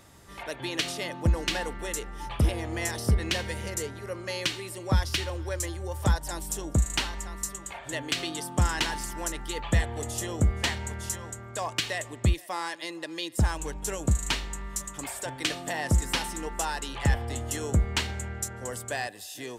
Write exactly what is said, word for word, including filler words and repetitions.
Like being a champ with no medal with it. Damn man, I should've never hit it. You the main reason why I shit on women. You a five times two. Let me be your spine, I just wanna get back with you. Thought that would be fine, in the meantime we're through. I'm stuck in the past cause I see nobody after you, or as bad as you.